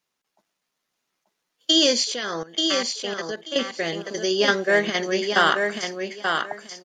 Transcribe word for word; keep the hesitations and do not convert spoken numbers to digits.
He is shown acting as a patron to the younger Henry Fox.